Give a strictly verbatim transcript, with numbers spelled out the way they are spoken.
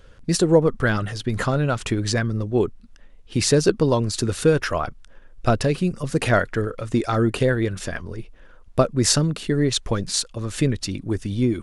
Mister Robert Brown has been kind enough to examine the wood. He says it belongs to the fir tribe, partaking of the character of the Araucarian family, but with some curious points of affinity with the yew.